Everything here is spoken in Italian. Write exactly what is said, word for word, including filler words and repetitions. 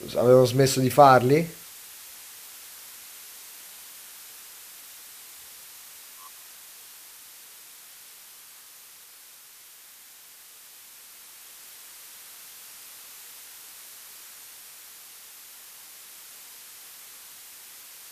avevano smesso di farli?